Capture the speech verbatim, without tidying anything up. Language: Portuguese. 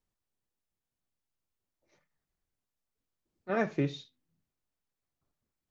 Ah, é fixe.